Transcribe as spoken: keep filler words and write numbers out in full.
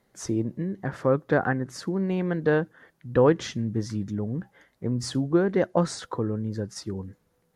Jahrzehnten erfolgte eine zunehmende Deutschen-Besiedlung im Zuge der Ostkolonisation.